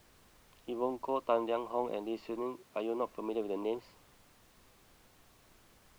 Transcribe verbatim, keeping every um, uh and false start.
Evon Kow, Tang Liang Hong and Lee Shu are you not familiar with the names